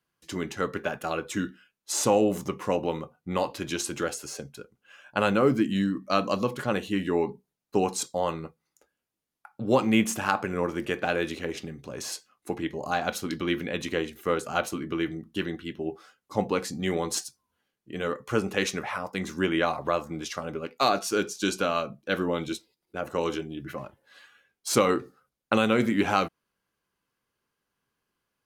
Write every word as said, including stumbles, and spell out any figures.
to interpret that data to solve the problem, not to just address the symptom. And I know that you, I'd love to kind of hear your thoughts on what needs to happen in order to get that education in place for people. I absolutely believe in education first. I absolutely believe in giving people complex and nuanced, you know, presentation of how things really are, rather than just trying to be like, oh, it's it's just uh, everyone just have collagen and you'll be fine. So, and I know that you have